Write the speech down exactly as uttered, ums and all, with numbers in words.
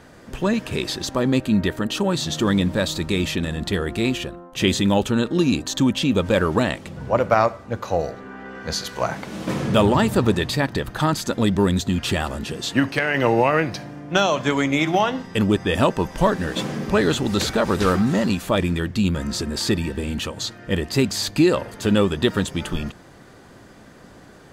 Play cases by making different choices during investigation and interrogation, chasing alternate leads to achieve a better rank. What about Nicole, Missus Black? The life of a detective constantly brings new challenges. You carrying a warrant? No, do we need one? And with the help of partners, players will discover there are many fighting their demons in the City of Angels. And it takes skill to know the difference between